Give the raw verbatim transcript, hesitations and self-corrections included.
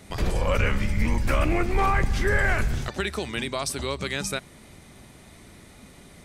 What have you done with my kids? A pretty cool mini boss to go up against that.